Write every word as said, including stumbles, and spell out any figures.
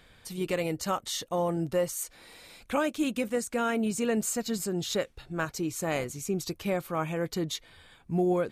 If you're getting in touch on this, crikey, give this guy New Zealand citizenship, Matty says. He seems to care for our heritage more